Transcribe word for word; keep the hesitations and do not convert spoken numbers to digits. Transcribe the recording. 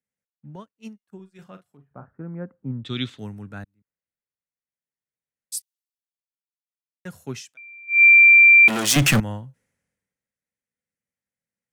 با این توضیحات خوشبختی رو میاد اینطوری فرمول بندی. خوشبختی لوژیک ما